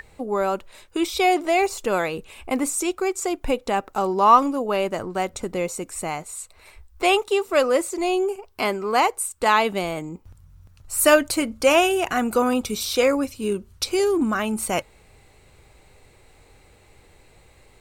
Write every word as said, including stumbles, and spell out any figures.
the world who shared their story and the secrets they picked up along the way that led to their success. Thank you for listening, and let's dive in. So today I'm going to share with you two mindset